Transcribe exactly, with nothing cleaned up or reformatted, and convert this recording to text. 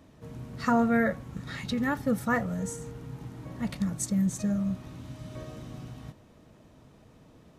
However, I do not feel flightless. I cannot stand still.